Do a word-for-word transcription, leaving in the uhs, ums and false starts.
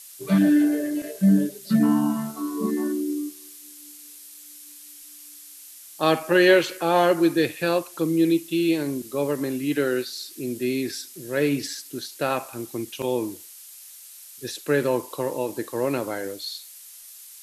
Our prayers are with the health community and government leaders in this race to stop and control the spread of, of the coronavirus.